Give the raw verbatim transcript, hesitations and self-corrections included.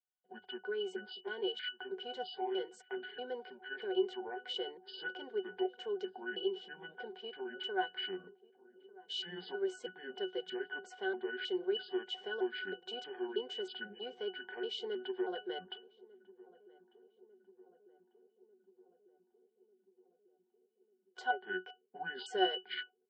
degrees in Spanish, computer science, and human computer interaction, second with a doctoral degree in human computer interaction. She is a recipient of the Jacobs Foundation Research Fellowship due to her interest in youth education and development. Topic: Research.